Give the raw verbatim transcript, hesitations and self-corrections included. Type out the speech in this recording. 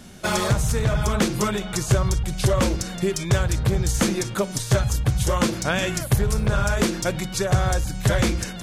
I say I run it, run it, cause I'm in control. Hypnotic, Hennessy, a couple shots of Patron. I ain't you feeling nice, I get your eyes a kite.